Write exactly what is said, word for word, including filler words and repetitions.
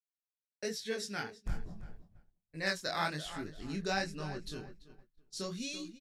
It's just not. And that's the honest truth. And you guys know it too. So he